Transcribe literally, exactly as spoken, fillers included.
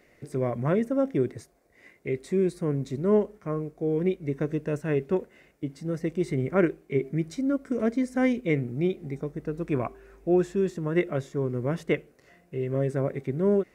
実は前沢牛です。中尊寺の観光に出かけた際と、一関市にある道のくあじさい園に出かけたときは、奥州市まで足を伸ばして、前沢駅の